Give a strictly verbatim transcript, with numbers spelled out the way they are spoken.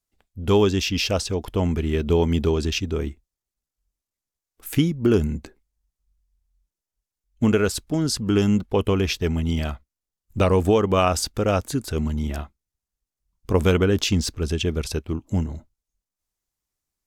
douăzeci și șase octombrie două mii douăzeci și doi. Fii blând. Un răspuns blând potolește mânia, dar o vorbă aspră ațâță mânia. Proverbele cincisprezece, versetul unu.